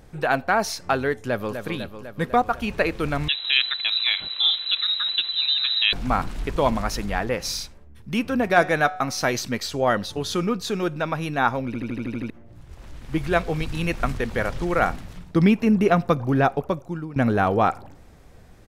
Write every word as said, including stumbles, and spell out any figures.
The ANTAS Alert Level three. Nagpapakita ito ng ma. Ito ang mga senyales. Dito nagaganap ang seismic swarms o sunod-sunod na mahinahong biglang umiinit ang temperatura, tumitindi ang pagbula o pagkulo ng lawa.